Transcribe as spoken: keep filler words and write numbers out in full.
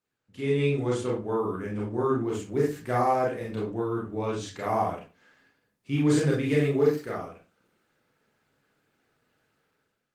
beginning was the Word, and the Word was with God, and the Word was God. He was in the beginning with God.